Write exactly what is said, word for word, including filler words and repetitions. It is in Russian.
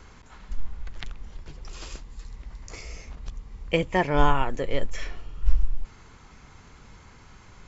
Это радует.